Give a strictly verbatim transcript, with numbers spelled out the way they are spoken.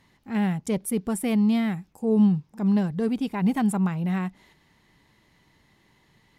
อ่า เจ็ดสิบเปอร์เซ็นต์ เนี่ยคุมกำเนิดด้วยวิธีการที่ทันสมัยนะคะ